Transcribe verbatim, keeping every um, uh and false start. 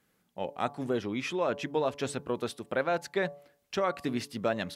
O akú väžu išlo a či bola v čase protestu v prevádzke, čo aktivisti Baňam